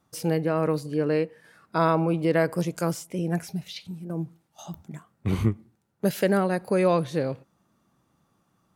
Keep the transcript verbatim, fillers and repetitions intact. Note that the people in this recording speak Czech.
Se nedělal rozdíly a můj děda jako říkal, jinak jsme všichni jenom hovna. Ve finále jako jo, že jo.